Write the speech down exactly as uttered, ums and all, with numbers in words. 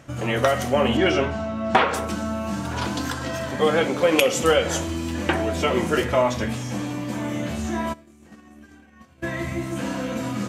and you're about to want to use them, go ahead and clean those threads with something pretty caustic.